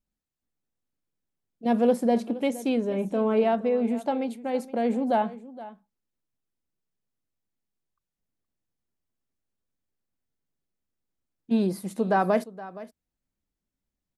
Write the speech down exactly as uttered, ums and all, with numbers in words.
na velocidade que precisa. Então a I A veio justamente para isso, para ajudar. Isso, estudar bastante.